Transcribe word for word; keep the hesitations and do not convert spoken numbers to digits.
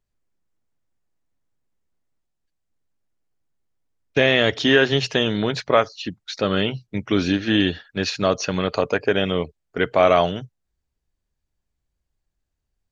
Tem, aqui a gente tem muitos pratos típicos também. Inclusive, nesse final de semana eu tô até querendo preparar um.